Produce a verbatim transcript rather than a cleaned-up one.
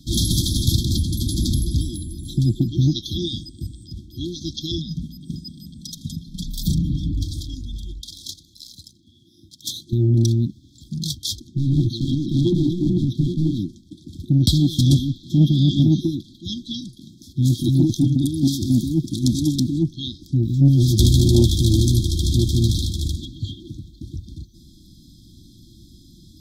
Here's the key. Here's the key.